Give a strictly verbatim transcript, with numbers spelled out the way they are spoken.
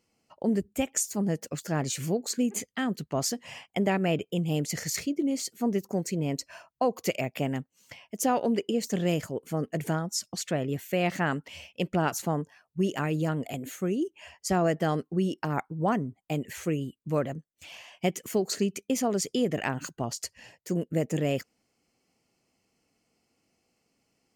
om de tekst van het Australische volkslied aan te passen en daarmee de inheemse geschiedenis van dit continent ook te erkennen. Het zou om de eerste regel van Advance Australia Fair gaan. In plaats van We are young and free zou het dan We are one and free worden. Het volkslied is al eens eerder aangepast. Toen werd de regel